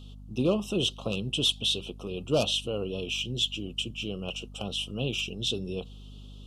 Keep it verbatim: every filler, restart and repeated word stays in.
The authors claim to specifically address variations due to geometric transformations in the